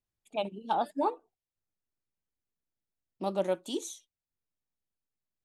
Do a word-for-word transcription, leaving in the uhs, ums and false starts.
تعمليها اصلا؟ ما جربتيش؟